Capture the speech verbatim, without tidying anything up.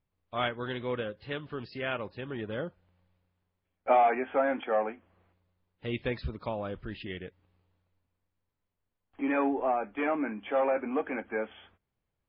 All right, we're going to go to Tim from Seattle. Tim, are you there? Uh, yes, I am, Charlie. Hey, thanks for the call. I appreciate it. You know, uh, Dim and Charlie, I've been looking at this.